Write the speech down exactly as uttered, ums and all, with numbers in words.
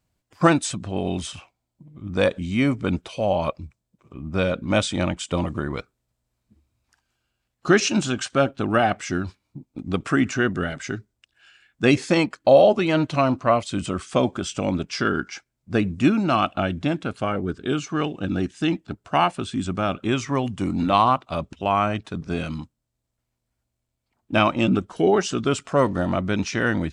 principles that you've been taught that Messianics don't agree with? Christians expect the rapture, the pre-trib rapture. They think all the end-time prophecies are focused on the church. They do not identify with Israel, and they think the prophecies about Israel do not apply to them. Now, in the course of this program I've been sharing with